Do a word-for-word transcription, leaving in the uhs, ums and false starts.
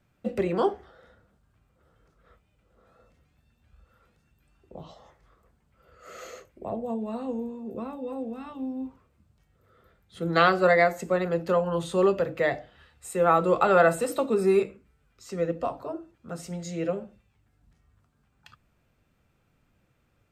Il primo. Wow. Wow, wow, wow, wow, wow, wow. Sul naso, ragazzi, poi ne metterò uno solo perché se vado... Allora, se sto così si vede poco, ma se mi giro...